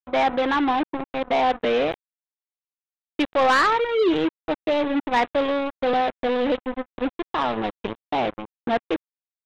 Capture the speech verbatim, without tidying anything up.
ideia B na mão, com a ideia B, ficou lá no início, porque a gente vai pelo, pela, pelo requisito principal, né, que eles pedem. Não é porque